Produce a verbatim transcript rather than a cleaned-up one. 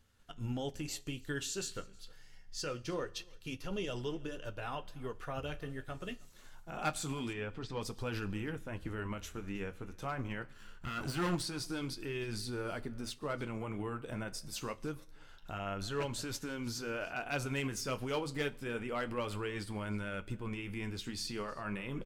multi-speaker systems. So, George, can you tell me a little bit about your product and your company? Uh, absolutely. Uh, first of all, it's a pleasure to be here. Thank you very much for the uh, for the time here. Uh, Zero Home Systems is, uh, I could describe it in one word, and that's disruptive. Uh, Zero Home Systems, uh, as the name itself, we always get uh, the eyebrows raised when uh, people in the A V industry see our, our name.